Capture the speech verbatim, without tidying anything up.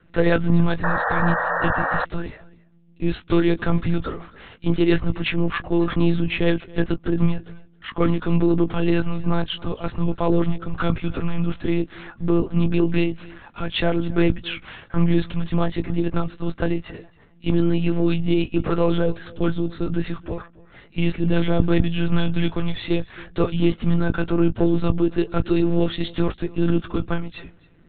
то ряд занимательных страниц этой истории. История компьютеров. Интересно, почему в школах не изучают этот предмет? Школьникам было бы полезно знать, что основоположником компьютерной индустрии был не Билл Гейтс, а Чарльз Бэббидж, английский математик девятнадцатого столетия. Именно его идеи и продолжают использоваться до сих пор. И если даже о Бэббидже знают далеко не все, то есть имена, которые полузабыты, а то и вовсе стерты из людской памяти.